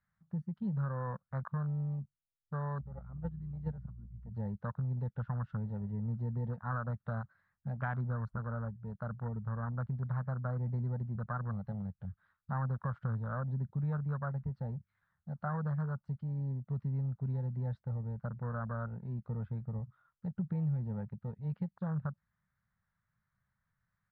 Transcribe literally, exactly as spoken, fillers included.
করতেছি কি ধরো এখন, তো ধরো আমরা যদি নিজেরা সাপ্লাই দিতে যাই তখন কিন্তু একটা সমস্যা হয়ে যাবে যে নিজেদের আলাদা একটা আহ, গাড়ি ব্যবস্থা করা লাগবে। তারপর ধরো আমরা কিন্তু ঢাকার বাইরে ডেলিভারি দিতে পারবো না তেমন একটা, তো আমাদের কষ্ট হয়ে যাবে। আর যদি কুরিয়ার দিয়ে পাঠাতে চাই আহ, তাও দেখা যাচ্ছে কি প্রতিদিন কুরিয়ারে দিয়ে আসতে হবে, তারপর আবার এই করো সেই করো, তো একটু পেন হয়ে যাবে আর কি। তো এই ক্ষেত্রে আমি